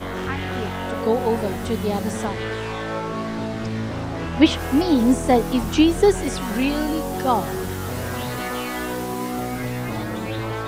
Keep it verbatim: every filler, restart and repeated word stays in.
to go over to the other side. Which means that if Jesus is really God,